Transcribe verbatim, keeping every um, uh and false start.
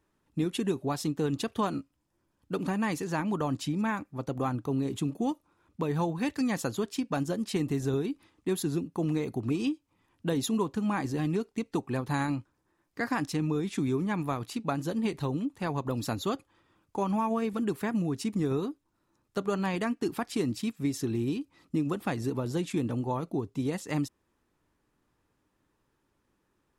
Nếu chưa được Washington chấp thuận, động thái này sẽ giáng một đòn chí mạng vào tập đoàn công nghệ Trung Quốc, bởi hầu hết các nhà sản xuất chip bán dẫn trên thế giới đều sử dụng công nghệ của Mỹ, đẩy xung đột thương mại giữa hai nước tiếp tục leo thang. Các hạn chế mới chủ yếu nhằm vào chip bán dẫn hệ thống theo hợp đồng sản xuất, còn Huawei vẫn được phép mua chip nhớ. Tập đoàn này đang tự phát triển chip vi xử lý, nhưng vẫn phải dựa vào dây chuyền đóng gói của tê ét em.